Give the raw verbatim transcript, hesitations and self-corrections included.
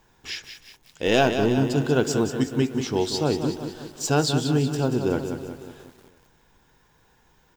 Eğer boynunu takarak sana hükmetmiş olsaydı, sen sözüme itaat ederdin.